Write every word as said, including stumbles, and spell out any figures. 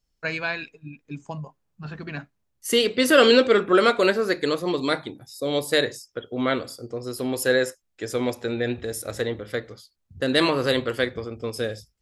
Por ahí va el, el- el fondo. No sé qué opinas. Sí, pienso lo mismo, pero el problema con eso es de que no somos máquinas, somos seres per- humanos, entonces somos seres que somos tendentes a ser imperfectos. Tendemos a ser imperfectos, entonces.